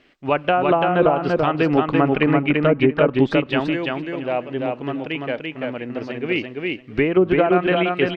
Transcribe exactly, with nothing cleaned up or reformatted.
ਵੱਡਾ ਐਲਾਨ ਰਾਜਸਥਾਨ ਦੇ ਮੁੱਖ ਮੰਤਰੀ ਨੇ ਕੀਤਾ। ਜੇਕਰ ਤੁਸੀਂ ਚਾਹੁੰਦੇ ਹੋ ਪੰਜਾਬ ਦੇ ਮੁੱਖ ਮੰਤਰੀ ਕੈਪਟਨ ਅਮਰਿੰਦਰ ਸਿੰਘ ਵੀ ਬੇਰੁਜ਼ਗਾਰਾਂ ਦੇ ਲਈ ਇਸ